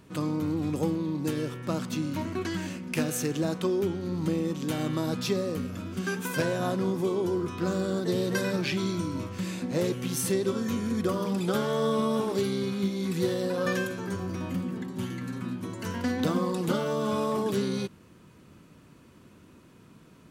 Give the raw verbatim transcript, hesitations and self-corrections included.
Tendre, on est reparti, casser de l'atome et de la matière, faire à nouveau le plein d'énergie, épicer de rue dans nos rivières, dans nos rivières.